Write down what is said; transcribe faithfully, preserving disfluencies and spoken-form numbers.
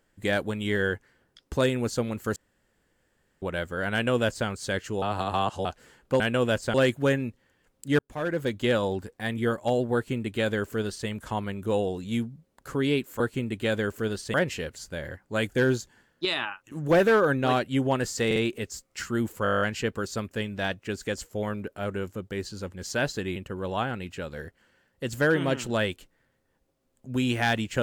get when you're playing with someone for whatever. And I know that sounds sexual, ha, ha, ha, ha, but I know that sounds like when you're part of a guild and you're all working together for the same common goal, you create working together for the same friendships there. Like there's, yeah, whether or not like, you want to say it's true friendship or something that just gets formed out of a basis of necessity and to rely on each other. It's very mm. much like we had each